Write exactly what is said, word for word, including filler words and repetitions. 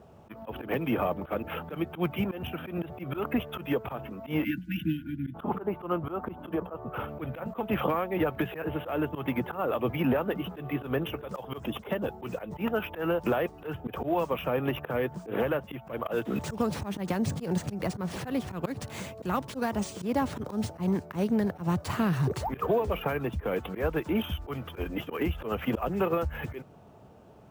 auf dem Handy haben kann, damit du die Menschen findest, die wirklich zu dir passen, die jetzt nicht nur irgendwie zufällig, sondern wirklich zu dir passen. Und dann kommt die Frage, ja, bisher ist es alles nur digital, aber wie lerne ich denn diese Menschen dann auch wirklich kennen? Und an dieser Stelle bleibt es mit hoher Wahrscheinlichkeit relativ beim Alten. Zukunftsforscher Jansky, und das klingt erstmal völlig verrückt, glaubt sogar, dass jeder von uns einen eigenen Avatar hat. Mit hoher Wahrscheinlichkeit werde ich, und nicht nur ich, sondern viele andere, in